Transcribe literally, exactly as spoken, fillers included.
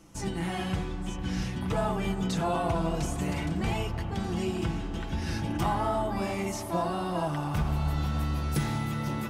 hands, growing tall as they make believe and always fall.